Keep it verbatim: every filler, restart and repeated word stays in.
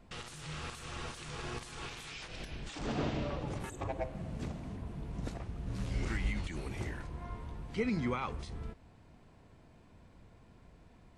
What are you doing here? Getting you out.